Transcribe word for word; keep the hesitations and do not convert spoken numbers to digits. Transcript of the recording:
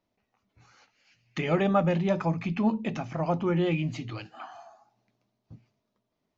Teorema berriak aurkitu eta frogatu ere egin zituen.